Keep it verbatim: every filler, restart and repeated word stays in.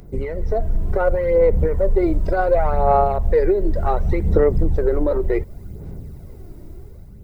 care prevede intrarea pe rând a sectorilor în funcție de numărul de